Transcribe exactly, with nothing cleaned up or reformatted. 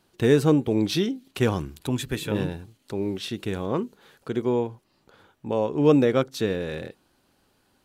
대선 동시 개헌, 동시 패션, 네, 동시 개헌, 그리고 뭐 의원 내각제